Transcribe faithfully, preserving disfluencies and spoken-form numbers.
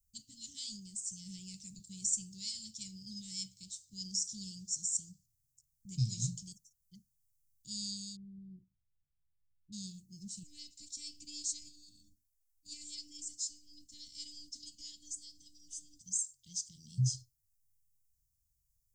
pela rainha, assim. A rainha acaba conhecendo ela, que é numa época, tipo, anos quinhentos, assim, depois uhum. de Cristo, né? E, e, enfim, uma época que a igreja e, e a realeza tinham muita, eram muito ligadas, né? Andavam juntas, praticamente.